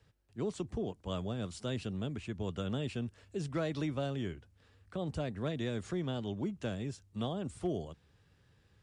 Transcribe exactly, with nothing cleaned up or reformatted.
Your support by way of station membership or donation is greatly valued. Contact Radio Fremantle weekdays nine four